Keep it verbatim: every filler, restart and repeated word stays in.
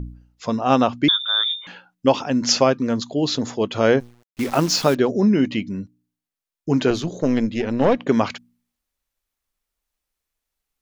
von A nach B noch einen zweiten ganz großen Vorteil. Die Anzahl der unnötigen Untersuchungen, die erneut gemacht werden,